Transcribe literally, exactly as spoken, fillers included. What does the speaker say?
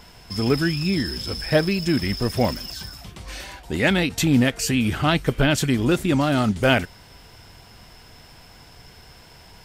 deliver years of heavy-duty performance. The M eighteen X E high-capacity lithium-ion battery